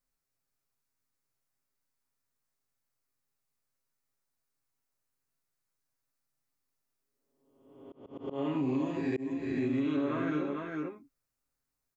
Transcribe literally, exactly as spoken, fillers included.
Inanamıyorum.